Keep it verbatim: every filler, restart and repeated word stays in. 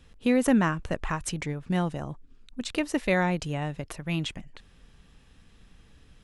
Here is a map that Patsy drew of Millville, which gives a fair idea of its arrangement.